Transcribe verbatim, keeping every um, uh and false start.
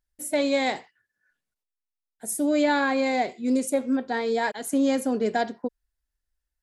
say Suya UNICEF Mataya, a senior on the that